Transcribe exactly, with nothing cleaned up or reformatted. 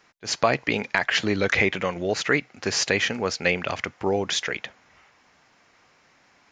Despite being actually located on Wall Street, this station was named after Broad Street.